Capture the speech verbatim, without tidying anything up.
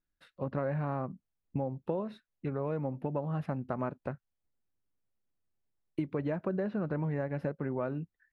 otra vez a Monpós y luego de Monpós vamos a Santa Marta. Y pues ya después de eso no tenemos idea qué hacer, pero igual